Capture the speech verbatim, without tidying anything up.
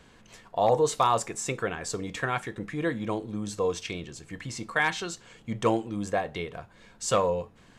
All those files get synchronized. So when you turn off your computer, you don't lose those changes. If your P C crashes, you don't lose that data. So